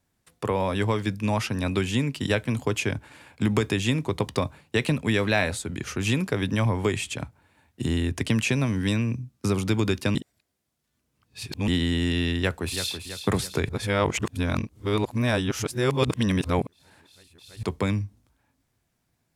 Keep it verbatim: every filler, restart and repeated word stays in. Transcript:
про його відношення до жінки, як він хоче любити жінку, тобто як він уявляє собі, що жінка від нього вища. І таким чином він завжди буде тягнути і якось, якось, якось рости. Тупим.